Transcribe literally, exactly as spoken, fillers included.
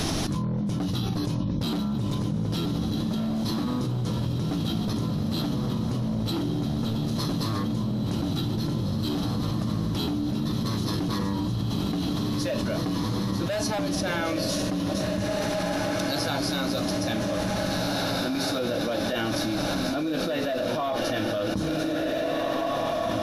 et cetera. So that's how it sounds. That's how it sounds up to tempo. Let me slow that right down to you. I'm going to play that at half tempo.